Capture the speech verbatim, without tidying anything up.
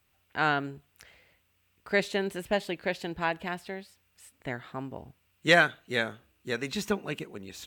um, Christians, especially Christian podcasters, they're humble. Yeah, yeah, yeah. They just don't like it when you